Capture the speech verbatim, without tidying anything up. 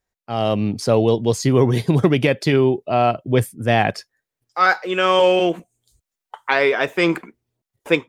Um, so we'll we'll see where we where we get to uh, with that. Uh, you know, I I think think